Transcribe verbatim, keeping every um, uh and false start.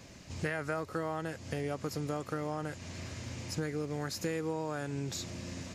They have Velcro on it. Maybe I'll put some Velcro on it to make it a little bit more stable, and